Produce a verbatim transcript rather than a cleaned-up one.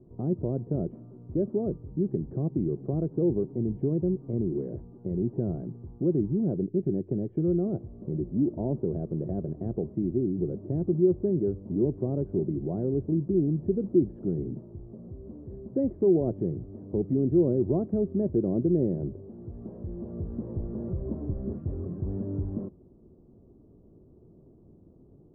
iPod Touch. Guess what? You can copy your products over and enjoy them anywhere, anytime, whether you have an internet connection or not. And if you also happen to have an Apple T V, with a tap of your finger, your products will be wirelessly beamed to the big screen. Thanks for watching. Hope you enjoy Rockhouse Method on Demand.